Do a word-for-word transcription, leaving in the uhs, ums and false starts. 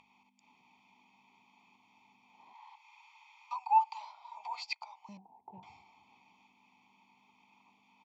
Погода в Усть-Камынске.